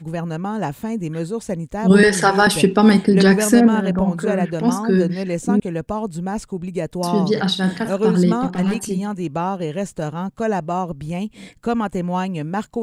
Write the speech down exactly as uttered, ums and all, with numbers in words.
gouvernement la fin des mesures sanitaires. Oui, ça va, je ne suis pas Michael le Jackson. Le gouvernement a répondu donc, à la demande, que... ne laissant que le port du masque obligatoire. Heureusement, les clients des bars et restaurants collaborent bien, comme en témoigne Marco